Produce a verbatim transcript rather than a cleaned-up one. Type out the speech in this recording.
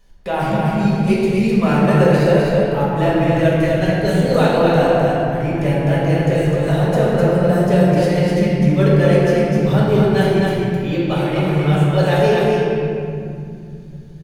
काही एक मार्गदर्शक आपल्या विद्यार्थ्यांना कसे वागवतात आणि त्यांना त्यांच्या स्वतःच्या प्रबंधाच्या विषयाची निवड करायची मुभा देत नाही हे पाहणे महत्त्वाचे आहे.